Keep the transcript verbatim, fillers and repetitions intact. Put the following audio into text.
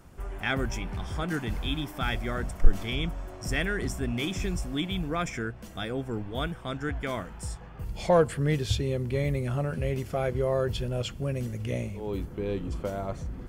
Averaging one hundred eighty-five yards per game, Zenner is the nation's leading rusher by over one hundred yards. Hard for me to see him gaining one hundred eighty-five yards and us winning the game. Oh, he's big, he's fast.